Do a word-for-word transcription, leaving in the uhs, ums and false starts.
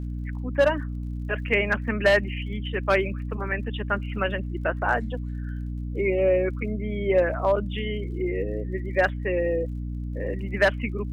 discutere, perché in assemblea è difficile, poi in questo momento c'è tantissima gente di passaggio, e quindi eh, oggi eh, le diverse, eh, i diversi gruppi